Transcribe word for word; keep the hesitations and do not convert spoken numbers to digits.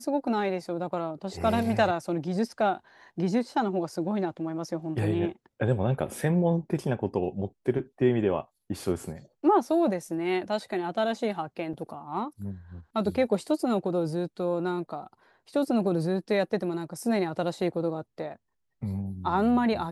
すごくないですよ。だから私から見たら、えその技術家、技術者の方がすごいなと思いますよ、本当いやいや、に。でもなんか専門的なことを持ってるっていう意味では一緒ですね。まあそうですね。確かに新しい発見とか、うんうんあとうん。結構一つのことをずっとなんか、一つのことをずっとやっててもなんか常に新しいことがあって、うんあんまり飽